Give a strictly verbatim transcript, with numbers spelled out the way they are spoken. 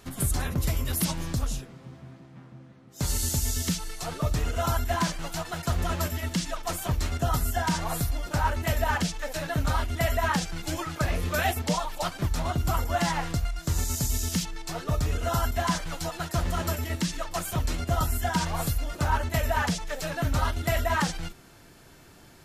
Kız erkeğine sabır taşı. Alo birader, kafamda katana gelir yapasam bir danser. Aslı perdeler, tepeme nakleler. Full face face, bak bak bu kontaver. Alo birader, kafamda katana gelir yapasam bir danser. Aslı perdeler, tepeme nakleler.